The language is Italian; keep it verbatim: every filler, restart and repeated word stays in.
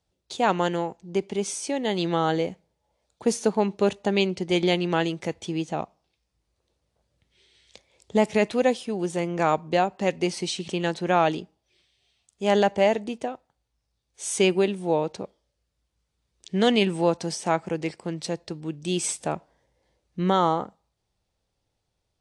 chiamano depressione animale questo comportamento degli animali in cattività. La creatura chiusa in gabbia perde i suoi cicli naturali e alla perdita segue il vuoto, non il vuoto sacro del concetto buddista, ma